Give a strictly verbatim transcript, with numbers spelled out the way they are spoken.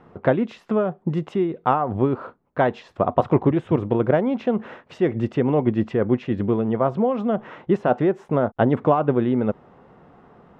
количество детей, а в их качество. А поскольку ресурс был ограничен, всех детей, много детей обучить было невозможно, и, соответственно, они вкладывали именно